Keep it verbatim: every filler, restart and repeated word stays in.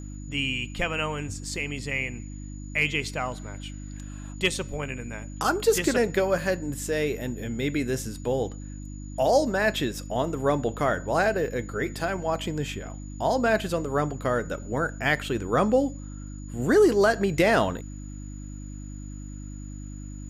the Kevin Owens, Sami Zayn, A J Styles match. Disappointed in that. I'm just Dis- going to go ahead and say, and, and maybe this is bold, all matches on the Rumble card, while I had a, a great time watching the show, all matches on the Rumble card that weren't actually the Rumble really let me down.